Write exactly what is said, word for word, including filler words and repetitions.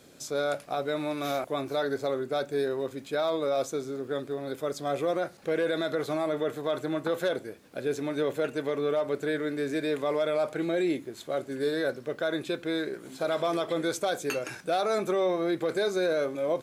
Să avem un contract de salubritate oficial, astăzi lucrăm pe unul de forță majoră. Părerea mea personală, vor fi foarte multe oferte. Aceste multe oferte vor dura pe trei luni de zile evaluarea la primărie, că sunt foarte de după care începe sarabanda contestațiilor. Dar într-o ipoteză